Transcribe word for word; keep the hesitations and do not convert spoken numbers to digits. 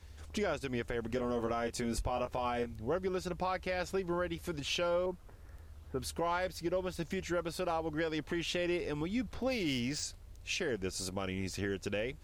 Would you guys do me a favor? Get on over to iTunes, Spotify, wherever you listen to podcasts. Leave them ready for the show. Subscribe to get over to a future episode. I will greatly appreciate it. And will you please share this with somebody who needs to hear it today?